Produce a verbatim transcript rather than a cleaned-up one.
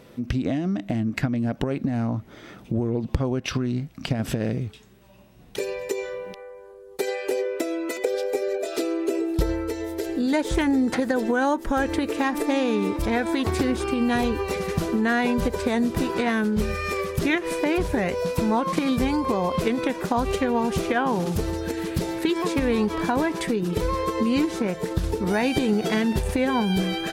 p m And coming up right now, World Poetry Cafe. Listen to the World Poetry Cafe every Tuesday night, nine to ten p.m. Your favorite multilingual intercultural show, featuring poetry, music, writing, and film